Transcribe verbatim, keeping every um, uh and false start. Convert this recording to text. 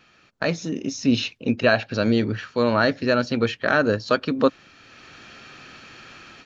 Aí esse- esses, entre aspas, amigos foram lá e fizeram essa emboscada, só que